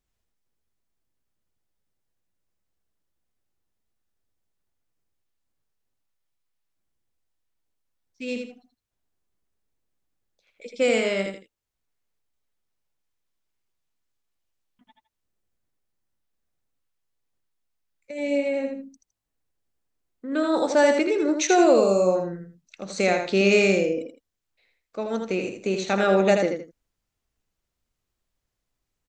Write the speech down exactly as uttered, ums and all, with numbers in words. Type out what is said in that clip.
Sí, es que eh, no, o sea, depende mucho, o sea, que cómo te, te llama a vos la atención.